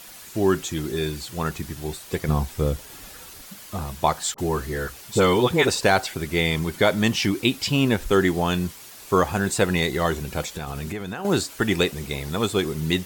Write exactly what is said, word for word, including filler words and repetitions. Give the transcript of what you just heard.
forward to is one or two people sticking off the uh, box score here. So looking at the stats for the game, we've got Minshew eighteen of thirty-one for one hundred seventy-eight yards and a touchdown. And given that was pretty late in the game, that was like mid